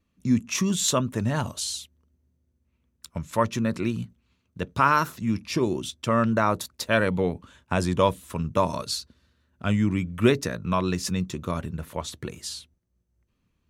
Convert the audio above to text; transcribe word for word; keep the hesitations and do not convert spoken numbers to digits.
you choose something else. Unfortunately, the path you chose turned out terrible, as it often does, and you regretted not listening to God in the first place.